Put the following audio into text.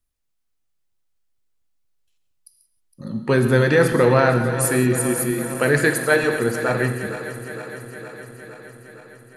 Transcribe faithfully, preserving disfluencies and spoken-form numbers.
Pues deberías probar. Sí, sí, sí. Parece extraño, pero está rico.